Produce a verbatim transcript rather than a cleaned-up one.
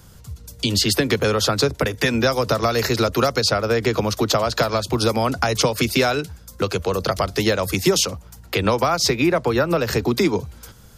insiste en que Pedro Sánchez pretende agotar la legislatura a pesar de que, como escuchabas, Carles Puigdemont ha hecho oficial lo que por otra parte ya era oficioso, que no va a seguir apoyando al Ejecutivo.